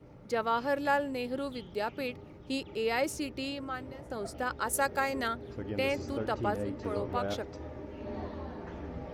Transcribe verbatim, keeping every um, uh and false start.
जवाहरलाल नेहरू विद्यापीठ ही AICTE मान्य संस्था आसा काय ना तें तूं तपासून पळोवपाक शकता?